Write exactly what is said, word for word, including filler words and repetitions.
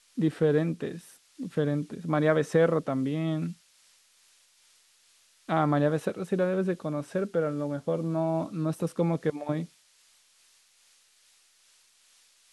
Diferentes, diferentes. María Becerra también. Ah, María Becerra sí la debes de conocer, pero a lo mejor no, no estás como que muy...